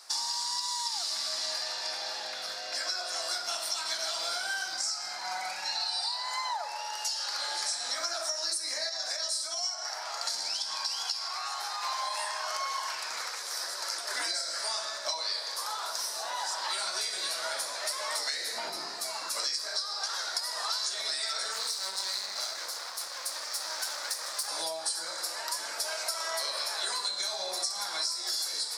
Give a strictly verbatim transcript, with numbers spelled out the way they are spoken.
Long trip. You're on the go all the time. I see your face.